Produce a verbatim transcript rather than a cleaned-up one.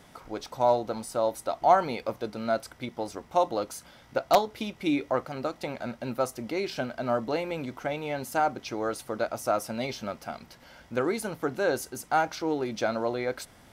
which call themselves the Army of the Donetsk People's Republics, the L P P are conducting an investigation and are blaming Ukrainian saboteurs for the assassination attempt. The reason for this is actually generally explained.